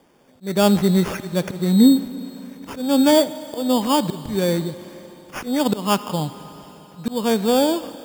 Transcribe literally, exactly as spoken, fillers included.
Mesdames et messieurs de l'Académie, se nommait Honorat de Bueil, seigneur de Racan, doux rêveur,